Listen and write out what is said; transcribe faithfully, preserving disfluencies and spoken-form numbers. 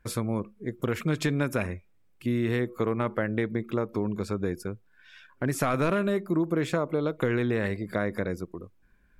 समोर एक प्रश्नचिन्हच आहे की हे कोरोना पॅन्डेमिकला तोंड कसं द्यायचं आणि साधारण एक रूपरेषा आपल्याला कळलेली आहे की काय करायचं पुढं.